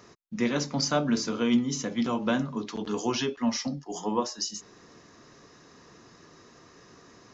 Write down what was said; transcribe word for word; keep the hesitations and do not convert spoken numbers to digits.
Des responsables se réunissent à Villeurbanne autour de Roger Planchon pour revoir ce système.